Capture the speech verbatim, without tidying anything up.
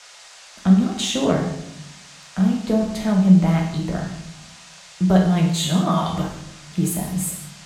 I'm not sure. I don't tell him that either. But my job, he says.